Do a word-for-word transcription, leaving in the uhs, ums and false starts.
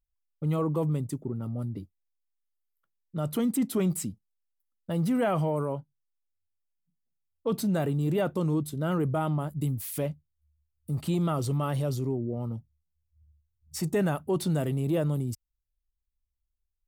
onye ọrụ gọọmenti kwuru na Mọnde. Na twenty twenty, Nigeria họrọ otu narị na iri atọ na otu na nrịba ama dị mfe nke ime azụmahịa zuru ụwa ọnụ site na otu narị na iri anọ na ise